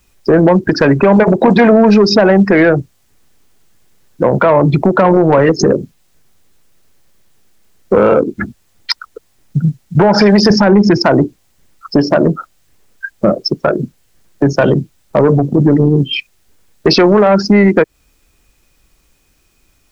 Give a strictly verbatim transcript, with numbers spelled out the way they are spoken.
C'est une bonne spécialité. On met beaucoup d'huile rouge aussi à l'intérieur. Donc, quand, du coup, quand vous voyez, c'est... Euh, bon, c'est oui, c'est salé, c'est salé. C'est salé. Ouais, c'est salé. C'est salé. Avec beaucoup d'huile rouge. Et chez vous, là, si...